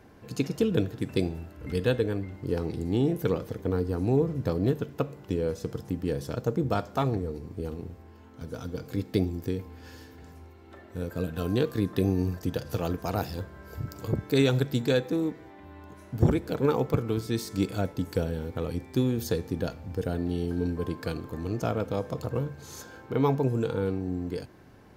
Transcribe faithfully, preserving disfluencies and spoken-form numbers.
kecil-kecil dan keriting. Beda dengan yang ini, terkena jamur, daunnya tetap dia seperti biasa, tapi batang yang yang agak-agak keriting gitu ya. E, kalau daunnya keriting tidak terlalu parah ya. Oke, yang ketiga itu burik karena overdosis G A tiga ya. Kalau itu saya tidak berani memberikan komentar atau apa karena memang penggunaan G A